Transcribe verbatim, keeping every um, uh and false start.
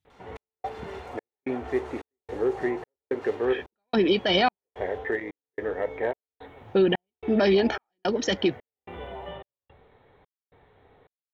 nineteen fifty Mercury converter. Bảo hiểm y tế không? Factory inner hot gas. Ừ đấy, bảo hiểm nhân thọ nó cũng sẽ kịp.